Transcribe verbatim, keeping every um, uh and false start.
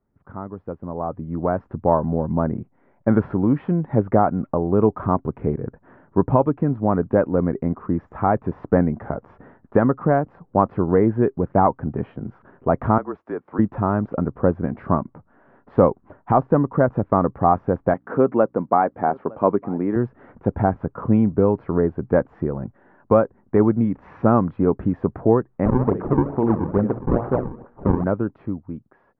Congress doesn't allow the U S to borrow more money, and the solution has gotten a little complicated. Republicans want a debt limit increase tied to spending cuts. Democrats want to raise it without conditions, like Congress did three times under President Trump. So, House Democrats have found a process that could let them bypass Republican leaders to pass a clean bill to raise the debt ceiling. But they would need some G O P support, and they couldn't fully win the process for another two weeks.